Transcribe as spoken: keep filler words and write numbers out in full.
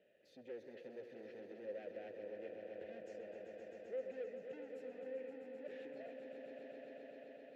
C J's gonna condition you to get that back and we're getting that. We're getting pizza.